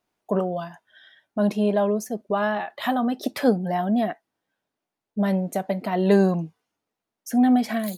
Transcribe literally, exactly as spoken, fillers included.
กลัวบางทีเรารู้สึกว่าถ้าเราไม่คิดถึงแล้วเนี่ยมันจะเป็นการลืมซึ่งนั่นไม่ใช่